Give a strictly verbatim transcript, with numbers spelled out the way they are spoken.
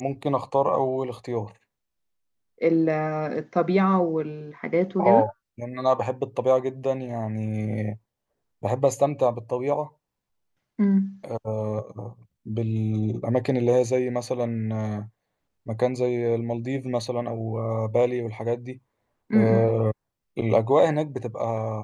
ممكن اختار اول اختيار. ال- الطبيعة والحاجات وكده. اه، لان انا بحب الطبيعة جدا يعني. بحب استمتع بالطبيعة. مم. آه، بالاماكن اللي هي زي مثلا آه، مكان زي المالديف مثلا او آه، بالي والحاجات دي. مم. آه، الاجواء هناك بتبقى